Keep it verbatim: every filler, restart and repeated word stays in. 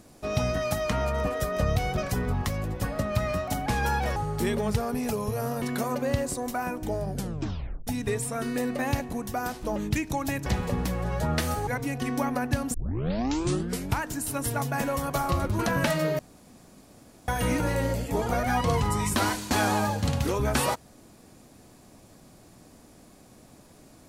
Te gon zami Laurent, camper son balcon. Il descend, mais le bec coup de bâton. Il connaît bien qui boit madame. A distance, la baille Laurent Barol pour la arrivé, faut pas n'aboutir. Sac Laurent